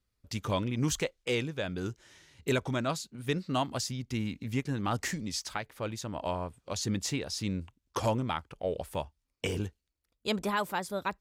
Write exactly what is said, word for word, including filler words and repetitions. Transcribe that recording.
de kongelige. Nu skal alle være med. Eller kunne man også vente den om og sige, at det er i virkeligheden et meget kynisk træk for ligesom at, at cementere sin kongemagt over for alle? Jamen, det har jo faktisk været ret